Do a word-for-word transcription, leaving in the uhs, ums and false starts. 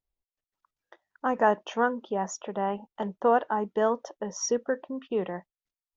I got drunk yesterday and thought I built a supercomputer.